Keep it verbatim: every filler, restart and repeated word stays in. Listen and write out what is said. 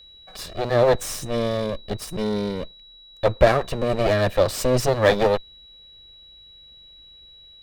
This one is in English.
You know, it's the it's the about to be the N F L season, regular